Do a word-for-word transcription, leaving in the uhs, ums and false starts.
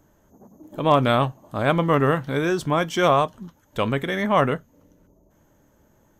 Come on now. I am a murderer. It is my job. Don't make it any harder.